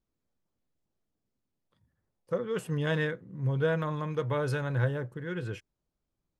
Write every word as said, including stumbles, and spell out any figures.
Tabii dostum, yani modern anlamda bazen hani hayal kuruyoruz ya.